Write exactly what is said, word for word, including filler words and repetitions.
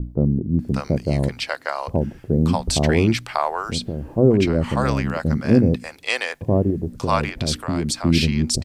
them that you can, them check, that you out can check out called Strange, called Strange Powers, Powers which I highly recommend. And in it, and in it Claudia describes, Claudia describes how she and Steve